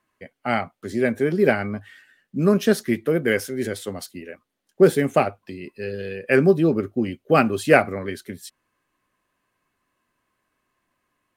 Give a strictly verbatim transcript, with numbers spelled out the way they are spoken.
a presidente dell'Iran, non c'è scritto che deve essere di sesso maschile. Questo infatti eh, è il motivo per cui quando si aprono le iscrizioni